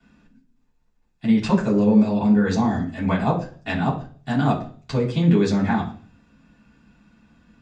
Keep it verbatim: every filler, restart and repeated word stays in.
And he took the little mill under his arm and went up and up and up till he came to his own house.